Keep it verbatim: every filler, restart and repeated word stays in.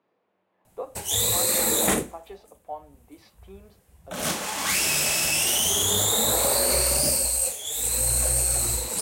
Don't touches upon these themes again.